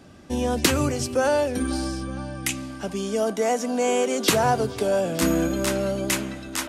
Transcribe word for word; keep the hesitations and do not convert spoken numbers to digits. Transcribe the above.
I'll do this first. I'll be your designated driver, girl.